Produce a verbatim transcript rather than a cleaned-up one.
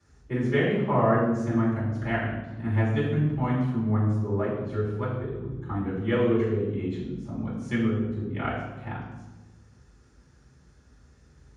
It is very hard and semi-transparent, and has different points from whence the light is reflected, with a kind of yellowish radiation somewhat similar to the eyes of cats.